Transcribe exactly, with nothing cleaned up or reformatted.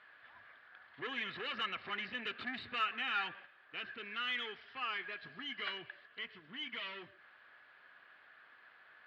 Williams was on the front. He's in the two spot now. That's the nine oh five. That's Rigo. It's Rigo.